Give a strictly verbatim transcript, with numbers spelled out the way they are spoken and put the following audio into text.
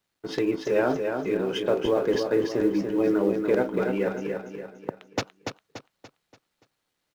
segitzea edo estatuak eskaintzen dituen aukerak baliatzea.